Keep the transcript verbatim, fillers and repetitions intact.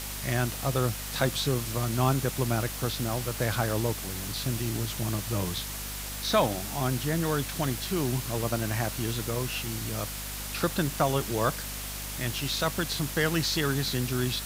and other types of uh, non-diplomatic personnel that they hire locally, and Cindy was one of those. So, on January twenty-second, eleven and a half years ago, she uh, tripped and fell at work, and she suffered some fairly serious injuries